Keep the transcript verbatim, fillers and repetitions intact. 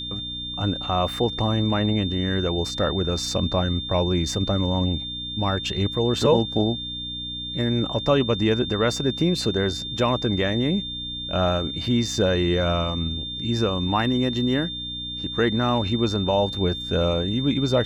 a uh, full-time mining engineer that will start with us sometime, probably sometime along March, April or so. Cool. And I'll tell you about the other, the rest of the team. So there's Jonathan Gagné. Uh, he's a um, he's a mining engineer. He, right now, he was involved with. Uh, he, he was actually.